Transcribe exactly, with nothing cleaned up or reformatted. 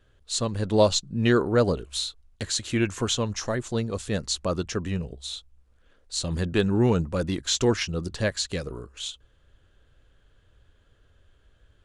Some had lost near relatives, executed for some trifling offense by the tribunals. Some had been ruined by the extortion of the tax gatherers.